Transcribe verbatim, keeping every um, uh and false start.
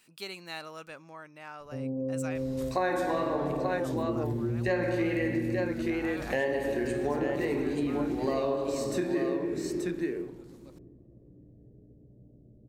getting that a little bit more now, like as I'm clients love them, clients love them, dedicated, dedicated, yeah, and if there's one thing he loves to do, to do.